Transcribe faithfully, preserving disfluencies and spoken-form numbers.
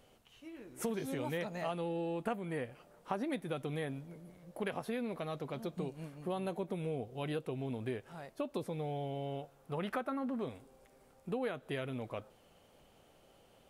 そうですよね。あの多分ね初めてだとねこれ走れるのかなとかちょっと不安なこともおありだと思うので、ちょっとその乗り方の部分どうやってやるのか